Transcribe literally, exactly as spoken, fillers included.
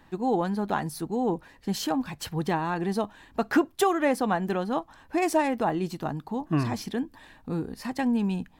그리고 원서도 안 쓰고 그냥 시험 같이 보자. 그래서 막 급조를 해서 만들어서 회사에도 알리지도 않고 음. 사실은 사장님이